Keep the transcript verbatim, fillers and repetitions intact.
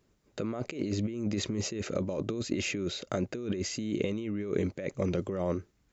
The market is being dismissive about those issues until they see any real impact on the ground.